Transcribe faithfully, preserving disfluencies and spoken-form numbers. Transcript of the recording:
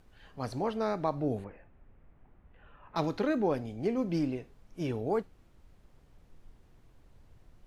возможно, бобовые. А вот рыбу они не любили и очень